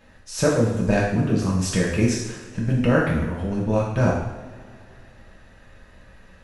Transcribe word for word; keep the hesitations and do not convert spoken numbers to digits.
Several of the back windows on the staircase had been darkened or wholly blocked up.